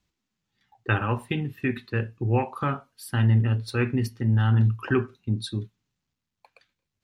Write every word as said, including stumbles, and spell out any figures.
Daraufhin fügte Walker seinem Erzeugnis den Namen "Club" hinzu.